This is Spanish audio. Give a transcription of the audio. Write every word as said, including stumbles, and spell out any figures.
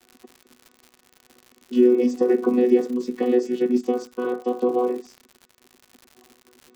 Guionista de comedias musicales y revistas para tatuadores.